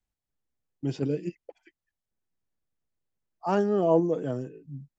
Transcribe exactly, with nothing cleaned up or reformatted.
Mesela ilk aynen Allah yani